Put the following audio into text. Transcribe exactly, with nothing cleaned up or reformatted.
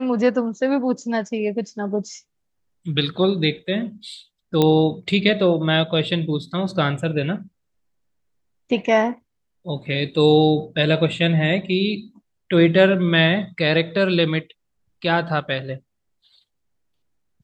मुझे तुमसे भी पूछना चाहिए कुछ ना कुछ। बिल्कुल, देखते हैं। तो ठीक है, तो मैं क्वेश्चन पूछता हूँ, उसका आंसर देना। ठीक है। ओके, तो पहला क्वेश्चन है कि ट्विटर में कैरेक्टर लिमिट क्या था पहले?